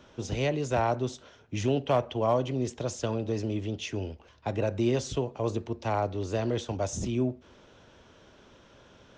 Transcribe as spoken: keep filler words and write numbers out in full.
realizados junto à atual administração em dois mil e vinte e um. Agradeço aos deputados Emerson Bacil,